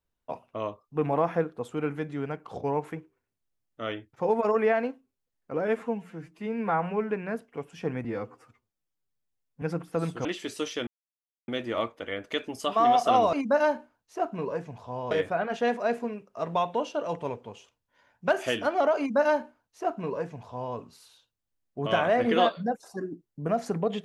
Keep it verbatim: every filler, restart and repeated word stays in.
اه. بمراحل. تصوير الفيديو هناك خرافي. اي. فاوفرول يعني الايفون خمستاشر معمول للناس بتوع السوشيال ميديا اكتر، الناس اللي بتستخدم بس كاميرا. ماليش في السوشيال ميديا اكتر يعني، كده تنصحني ما اه مثلا؟ إيه بقى، سيبك من الايفون خالص. ايه. فانا شايف ايفون اربعتاشر او تلتاشر. بس حلو. انا رايي بقى سيبك من الايفون خالص، اه، وتعالى احنا لي بقى كده. بنفس ال... بنفس البادجت